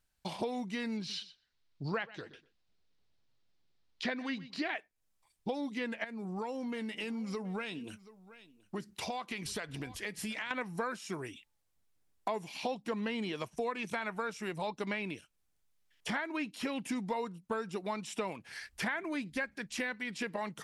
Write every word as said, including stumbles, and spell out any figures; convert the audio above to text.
Hogan's record? Can we get Hogan and Roman in the ring with talking segments? It's the anniversary of Hulkamania, the fortieth anniversary of Hulkamania. Can we kill two birds with one stone? Can we get the championship on